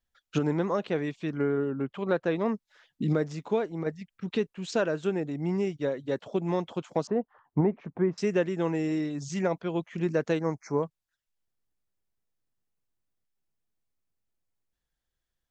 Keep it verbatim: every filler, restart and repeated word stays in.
J'en ai même un qui avait fait le, le tour de la Thaïlande. Il m'a dit quoi? Il m'a dit que Phuket, tout ça, la zone, elle est minée. Il y a, il y a trop de monde, trop de Français. Mais tu peux essayer d'aller dans les îles un peu reculées de la Thaïlande, tu vois.